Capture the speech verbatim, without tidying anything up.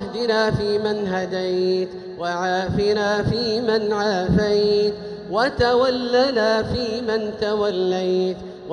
اهدنا فيمن هديت وعافنا فيمن عافيت وتولنا فيمن توليت